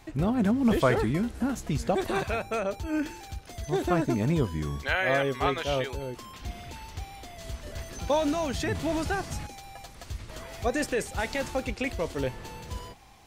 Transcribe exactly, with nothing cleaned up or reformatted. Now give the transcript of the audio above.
No, I don't want to fight sure? you. You're nasty. Stop that. I'm not fighting any of you. Yeah, yeah, oh, mana shield. Oh no, shit, what was that? What is this? I can't fucking click properly.